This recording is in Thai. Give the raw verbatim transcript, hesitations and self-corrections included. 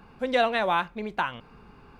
เพื่อนเยอะแล้วไงวะไม่มีตังค์